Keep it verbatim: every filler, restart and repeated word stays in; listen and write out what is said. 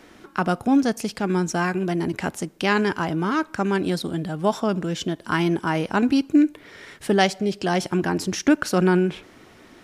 Aber grundsätzlich kann man sagen, wenn eine Katze gerne Ei mag, kann man ihr so in der Woche im Durchschnitt ein Ei anbieten. Vielleicht nicht gleich am ganzen Stück, sondern